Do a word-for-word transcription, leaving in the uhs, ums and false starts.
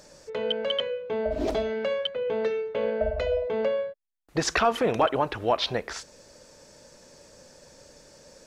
Discovering what you want to watch next.